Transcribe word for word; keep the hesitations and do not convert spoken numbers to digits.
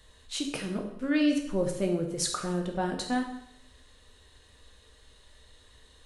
She cannot breathe, poor thing, with this crowd about her.